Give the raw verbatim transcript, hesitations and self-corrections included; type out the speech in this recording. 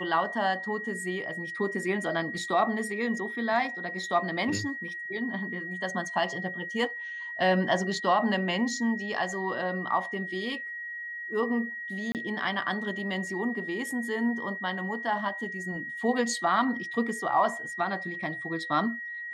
so lauter tote Seelen, also nicht tote Seelen, sondern gestorbene Seelen, so vielleicht, oder gestorbene Menschen, mhm. nicht Seelen, nicht, dass man es falsch interpretiert, ähm, also gestorbene Menschen, die also ähm, auf dem Weg irgendwie in eine andere Dimension gewesen sind. Und meine Mutter hatte diesen Vogelschwarm, ich drücke es so aus, es war natürlich kein Vogelschwarm,